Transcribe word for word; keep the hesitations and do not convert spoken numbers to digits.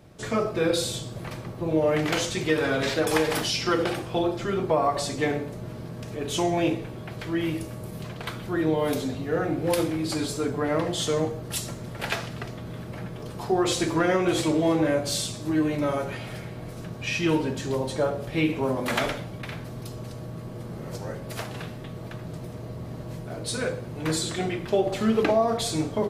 Cut this, the line, just to get at it. That way I can strip it and pull it through the box. Again, it's only three, three lines in here, and one of these is the ground, so of course the ground is the one that's really not shielded too well. It's got paper on that. Alright. That's it. And this is going to be pulled through the box and hooked.